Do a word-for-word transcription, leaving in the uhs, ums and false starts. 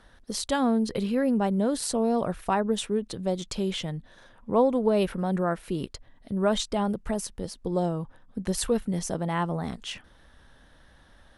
The stones, adhering by no soil or fibrous roots of vegetation, rolled away from under our feet and rushed down the precipice below with the swiftness of an avalanche.